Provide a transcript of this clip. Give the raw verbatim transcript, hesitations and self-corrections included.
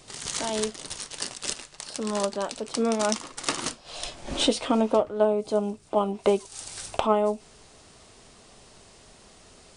save some more of that for tomorrow. It's just kind of got loads on one big pile.